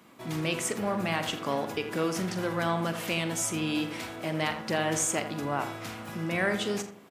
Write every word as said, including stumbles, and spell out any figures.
Makes it more magical. It goes into the realm of fantasy, and that does set you up. Marriages